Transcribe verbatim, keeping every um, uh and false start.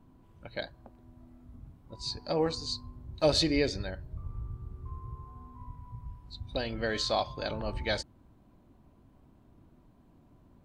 Okay. Let's see. Oh, where's this? Oh, C D is in there. It's playing very softly. I don't know if you guys...